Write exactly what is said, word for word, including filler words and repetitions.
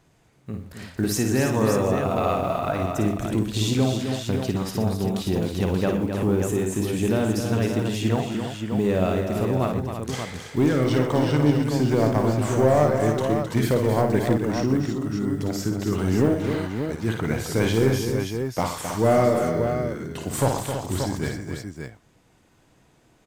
Le Césaire euh, a, a été plutôt vigilant, euh, qui est l'instance donc, qui, qui regarde beaucoup euh, ces, ces sujets-là. Le Césaire a été vigilant, mais a été favorable. Oui, alors j'ai encore jamais vu le Césaire, à part une fois, être défavorable à quelque chose dans cette région. C'est-à-dire que la sagesse est parfois euh, trop forte au Césaire.